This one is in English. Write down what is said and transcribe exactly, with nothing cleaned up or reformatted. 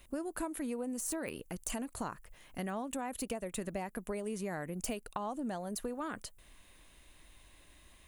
We will come for you in the Surrey at ten o'clock and all drive together to the back of Braley's yard and take all the melons we want.